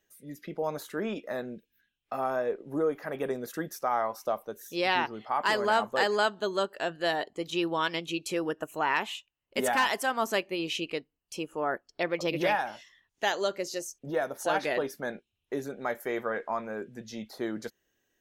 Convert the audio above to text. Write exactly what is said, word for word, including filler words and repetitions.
these people on the street and uh, really kind of getting the street style stuff that's yeah. usually popular. I love now, but... I love the look of the, the G one and G two with the flash. It's yeah. kind of, it's almost like the Yashica T four. Everybody take a drink. Yeah. That look is just yeah. The flash so placement isn't my favorite on the, the G two. Just